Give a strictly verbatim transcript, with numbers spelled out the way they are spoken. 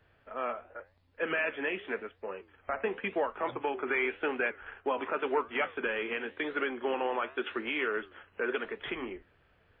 uh, imagination at this point. I think people are comfortable because they assume that, well, because it worked yesterday and things have been going on like this for years, that it's going to continue.